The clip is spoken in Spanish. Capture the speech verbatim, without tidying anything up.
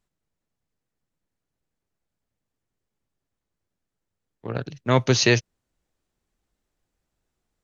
Órale. No, pues sí,